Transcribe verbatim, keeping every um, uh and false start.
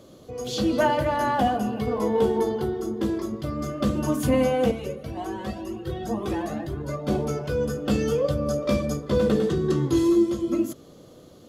비바람도 무색한 보라로